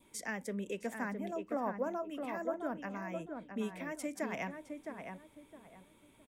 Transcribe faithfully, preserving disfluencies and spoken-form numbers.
อาจจะมีเอกสารให้เรากรอกว่าเรามีค่าลดหย่อนอะไรมีค่าใช้จ่ายอะไร